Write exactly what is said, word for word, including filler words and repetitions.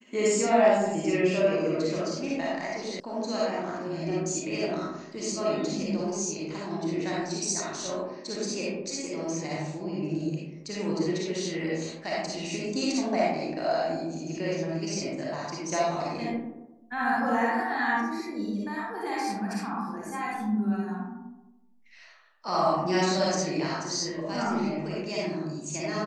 也希望让自己就是说有有这种因为本来就是工作呀嘛，就很有疲惫了嘛，就希望有这些东西，它能就是让你去享受，就这些这些东西来服务于你。就是我觉得这个是很就是属于低成本的一个一一个什么一个选择吧，就比较好一点。哦，你要说到这里啊，就是我发现人会变哈。以前呢，